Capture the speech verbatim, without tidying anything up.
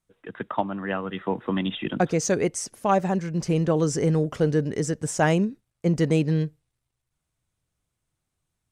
it's a common reality for, for many students. Okay, so it's five hundred ten dollars in Auckland, and is it the same in Dunedin?